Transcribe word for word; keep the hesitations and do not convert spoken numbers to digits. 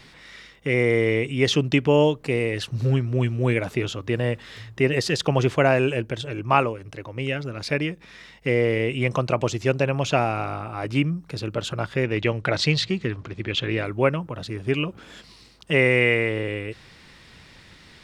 Eh, y es un tipo que es muy, muy, muy gracioso. Tiene, tiene, es, es como si fuera el, el, el malo, entre comillas, de la serie. Eh, y en contraposición tenemos a, a Jim, que es el personaje de John Krasinski, que en principio sería el bueno, por así decirlo. Eh,